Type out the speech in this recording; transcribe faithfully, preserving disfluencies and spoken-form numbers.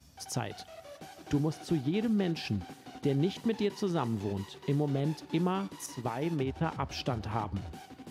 Zeit. Du musst zu jedem Menschen, der nicht mit dir zusammen wohnt, im Moment immer zwei Meter Abstand haben.